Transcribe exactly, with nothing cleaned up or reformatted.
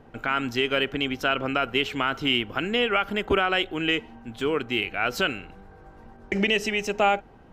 काम जे गरे पनि विचारभन्दा देशमाथि भन्ने राख्ने कुरालाई उनले जोड दिएका छन्।